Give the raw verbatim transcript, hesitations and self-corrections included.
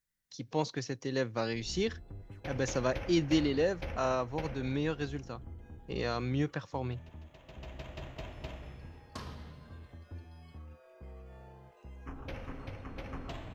qui pense que cet élève va réussir, eh ben, ça va aider l'élève à avoir de meilleurs résultats et à mieux performer.